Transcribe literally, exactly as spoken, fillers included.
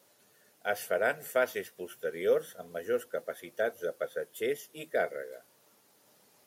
Es faran fases posteriors amb majors capacitats de passatgers i càrrega.